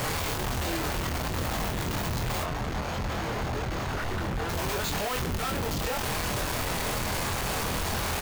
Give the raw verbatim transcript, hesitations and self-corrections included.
This point,